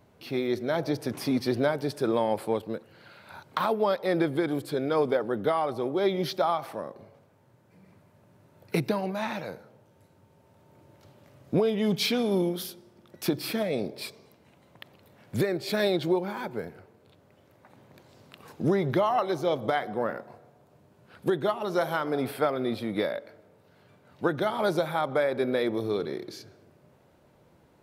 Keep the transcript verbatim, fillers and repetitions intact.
kids, not just to teachers, not just to law enforcement. I want individuals to know that regardless of where you start from, it don't matter. When you choose to change, then change will happen. Regardless of background, regardless of how many felonies you got, regardless of how bad the neighborhood is.